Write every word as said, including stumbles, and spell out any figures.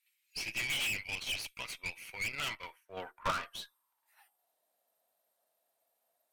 The division was responsible for a number of war crimes.